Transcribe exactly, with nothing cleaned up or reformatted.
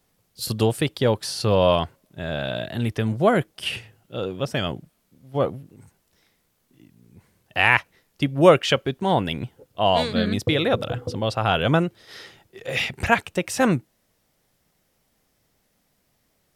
Så då fick jag också eh, en liten work, eh, vad säger man? Work, äh, typ workshop-utmaning av mm. min spelledare. Som bara så här, ja men eh, praktexempel